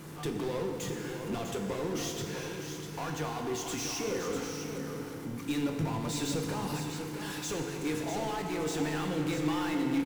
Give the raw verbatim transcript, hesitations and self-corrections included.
to gloat, not to boast. Our job is to share in the promises of God. So if all I did was say, man, I'm going to get mine and you